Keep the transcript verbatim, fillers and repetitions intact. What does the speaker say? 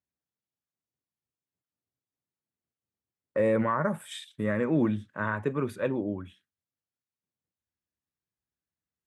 آه معرفش يعني، قول، هعتبره سؤال وقول.